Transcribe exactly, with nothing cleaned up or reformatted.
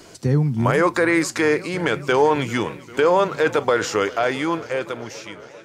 Мое корейское имя Теон Юн. Теон — это большой, а Юн — это мужчина.